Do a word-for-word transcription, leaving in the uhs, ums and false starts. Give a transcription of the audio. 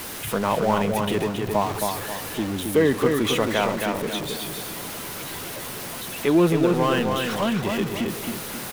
for not for wanting not to get into the box. box. He was very quickly struck out on two pitches. It wasn't that Ryan was trying to hit people.